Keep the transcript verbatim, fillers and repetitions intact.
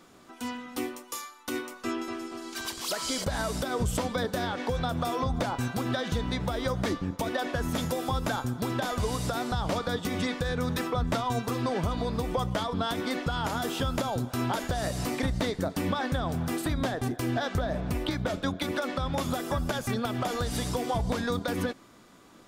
Black Bells é o som verde, é a cor na tal lugar. Muita gente vai ouvir, pode até se incomodar. Muita luta na roda, jiu-jiteiro de plantão. Bruno Ramos no vocal, na guitarra Xandão. Até critica, mas não se mete. É Black Bells e o que cantamos acontece na Talense com orgulho descendente.